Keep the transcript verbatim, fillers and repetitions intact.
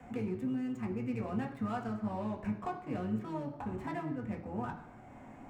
근데 요즘은 장비들이 워낙 좋아져서 백 커트 연속 그 촬영도 되고